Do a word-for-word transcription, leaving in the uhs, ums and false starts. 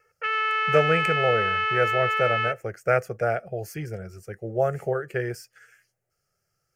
The Lincoln Lawyer. You guys watch that on Netflix? That's what that whole season is. It's like one court case.